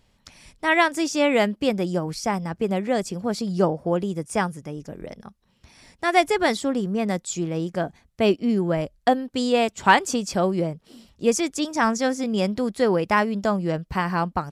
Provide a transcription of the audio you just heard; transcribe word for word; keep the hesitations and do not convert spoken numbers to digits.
那让这些人变得友善啊，变得热情或是有活力的这样子的一个人哦。那在这本书里面呢，举了一个被誉为 N B A 传奇球员，也是经常就是年度最伟大运动员排行榜